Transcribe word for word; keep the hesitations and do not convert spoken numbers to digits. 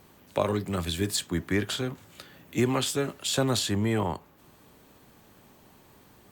παρόλη την αμφισβήτηση που υπήρξε, είμαστε σε ένα σημείο